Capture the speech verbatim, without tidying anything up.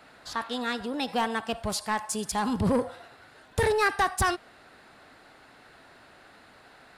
saking ayune gue anaknya bos kaji Jambu ternyata cantik